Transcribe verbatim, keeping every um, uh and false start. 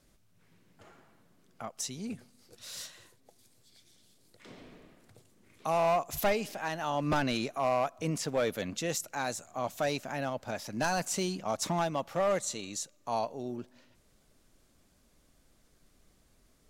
Up to you. Our faith and our money are interwoven, just as our faith and our personality, our time, our priorities are all